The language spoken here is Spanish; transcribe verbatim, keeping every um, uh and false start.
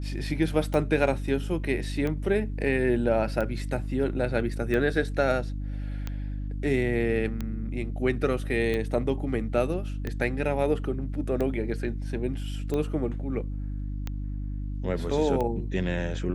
sí, sí que es bastante gracioso que siempre eh, las avistación, las avistaciones estas eh, y encuentros que están documentados están grabados con un puto Nokia, que se, se ven todos como el culo. Bueno, pues eso, eso tiene su